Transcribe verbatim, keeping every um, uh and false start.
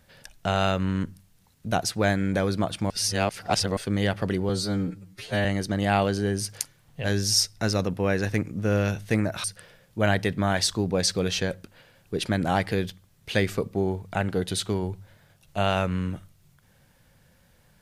Um, that's when there was much more self for me. I probably wasn't playing as many hours as yeah. as as other boys. I think the thing that when I did my schoolboy scholarship, which meant that I could play football and go to school, um,